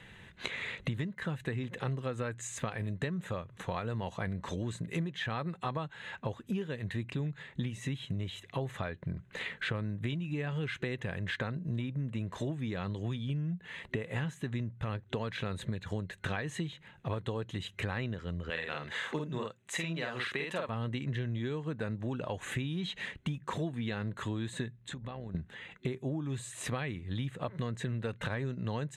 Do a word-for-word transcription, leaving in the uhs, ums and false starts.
Die Windkraft erhielt andererseits zwar einen Dämpfer, vor allem auch einen großen Imageschaden, aber auch ihre Entwicklung ließ sich nicht aufhalten. Schon wenige Jahre später entstand neben den Grovian-Ruinen der erste Windpark Deutschlands mit rund dreißig, aber deutlich kleineren Rädern. Und nur zehn Jahre später waren die Ingenieure dann wohl auch fähig, die Grovian-Größe zu bauen. Aeolus zwei lief ab neunzehnhundertdreiundneunzig